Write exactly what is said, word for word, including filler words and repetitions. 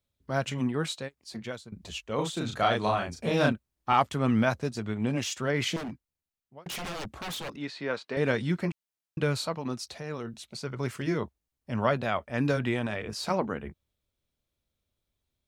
matching in your state, suggested doses, guidelines, and optimum methods of administration. Once you know your personal E C S data, you can endo supplements tailored specifically for you. And right now, EndoDNA is celebrating